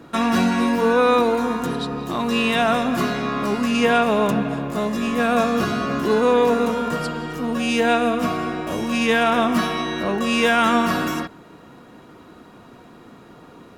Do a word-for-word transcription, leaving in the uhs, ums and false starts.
Oh yeah, oh yeah, oh yeah, oh yeah, oh yeah, oh yeah.